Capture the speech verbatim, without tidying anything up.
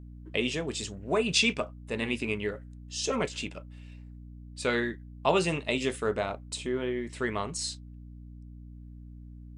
Asia, which is way cheaper than anything in Europe. So much cheaper. So I was in Asia for about two, three months.